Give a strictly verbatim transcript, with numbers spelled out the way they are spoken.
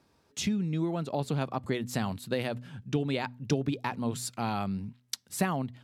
Two newer ones also have upgraded sound. So they have Dolby Dolby Atmos um, sound